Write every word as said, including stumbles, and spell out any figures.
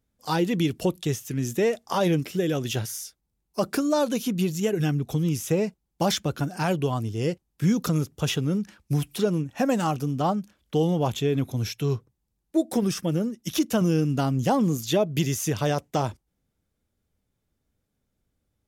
ayrı bir podcast'imizde ayrıntılı ele alacağız. Akıllardaki bir diğer önemli konu ise Başbakan Erdoğan ile Büyükanıt Paşa'nın muhtıranın hemen ardından Dolmabahçe'lerini konuştuğu. Bu konuşmanın iki tanığından yalnızca birisi hayatta.